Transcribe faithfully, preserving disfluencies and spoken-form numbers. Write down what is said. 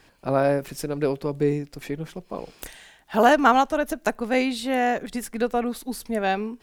Ale přece nám jde o to, aby to všechno šlapalo. Hele, mám na to recept takovej, že vždycky dotáhnu s úsměvem